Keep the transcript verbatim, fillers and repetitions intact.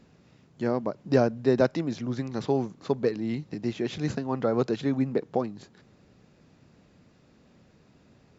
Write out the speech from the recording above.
ya but their their their team is losing so so badly that they should actually sign one driver to actually win back points